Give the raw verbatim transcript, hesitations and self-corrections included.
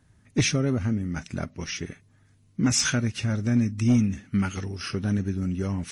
اشاره به همین مطلب باشه. مسخره کردن دین، مغرور شدن به دنیا،